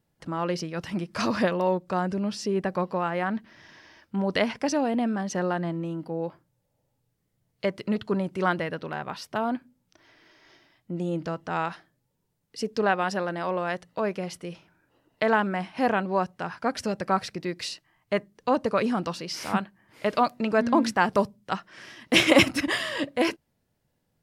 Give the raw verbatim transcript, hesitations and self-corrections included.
Mä olisin jotenkin kauhean loukkaantunut siitä koko ajan. Mutta ehkä se on enemmän sellainen, niin kuin, että nyt kun niitä tilanteita tulee vastaan, niin tota, sitten tulee vaan sellainen olo, että oikeasti elämme Herran vuotta kaksituhattakaksikymmentäyksi, että ootteko ihan tosissaan, että on, niin kuin, et onko tämä totta. et, et,